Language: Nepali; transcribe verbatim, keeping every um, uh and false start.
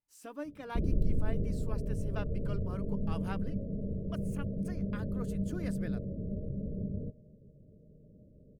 सबैका लागि किफायती स्वास्थ्य सेवा विकल्पहरूको अभावले म साँच्चै आक्रोशित छु यस बेला।